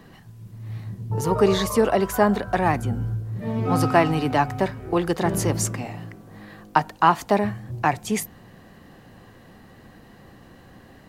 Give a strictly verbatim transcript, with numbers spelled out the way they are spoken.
Звукорежиссер Александр Радин. Музыкальный редактор Ольга Троцевская. От автора артист